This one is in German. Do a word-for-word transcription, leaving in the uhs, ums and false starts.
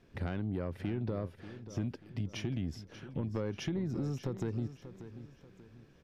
keinem Jahr fehlen darf, sind die Chilis. Und bei Chilis ist es tatsächlich